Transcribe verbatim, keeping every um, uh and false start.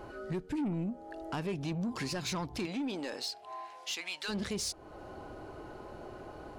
le plus mou, avec des boucles argentées lumineuses. Je lui donnerai